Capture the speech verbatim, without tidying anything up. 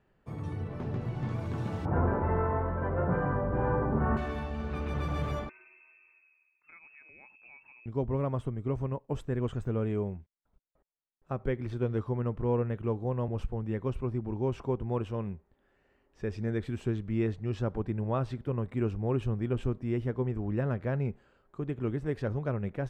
Πρόγραμμα στο μικρόφωνο ο Στέργος Καστελορίου. Απέκλεισε το ενδεχόμενο προώρων εκλογών ο Ομοσπονδιακός Πρωθυπουργός Σκοτ Μόρισον. Σε συνέντευξή του στο ες μπι ες News από την Ουάσιγκτον, ο κύριος Μόρισον δήλωσε ότι έχει ακόμη δουλειά να κάνει και ότι οι εκλογές θα διεξαχθούν κανονικά